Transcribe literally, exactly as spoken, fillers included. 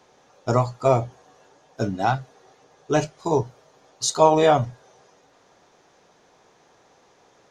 Yr ogof. Yna. Lerpwl. Ysgolion.